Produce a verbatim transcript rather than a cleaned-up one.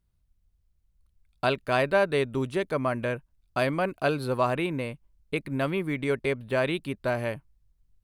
ਅਲ ਕਾਇਦਾ ਦੇ ਦੂਜੇ commander Ayman ਅਲ Zawahiri ਨੇ ਇੱਕ ਨਵੀਂ ਵੀਡੀਓ ਟੇਪ ਜਾਰੀ ਕੀਤਾ ਹੈ।